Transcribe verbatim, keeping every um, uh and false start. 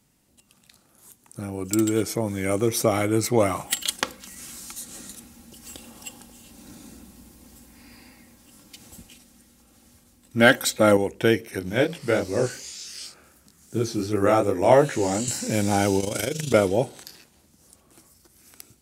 Now we'll do this on the other side as well. Next, I will take an edge beveler. This is a rather large one, and I will edge bevel